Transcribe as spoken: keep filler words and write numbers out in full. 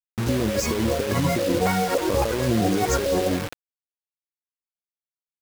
Делаем своих родителей похороним в ее церкви.